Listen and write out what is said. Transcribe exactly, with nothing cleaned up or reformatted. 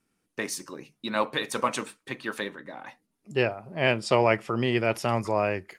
basically. You know, it's a bunch of pick your favorite guy. Yeah. And so like for me, that sounds like